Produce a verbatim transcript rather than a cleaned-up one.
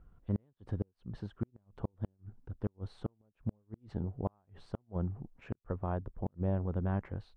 In answer to this, Missus Greenough told him that there was so much more reason why someone should provide the poor man with a mattress.